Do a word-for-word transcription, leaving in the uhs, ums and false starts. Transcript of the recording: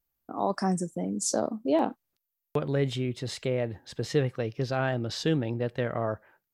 all kinds of things. So yeah. What led you to SCAD specifically? Because I am assuming that there are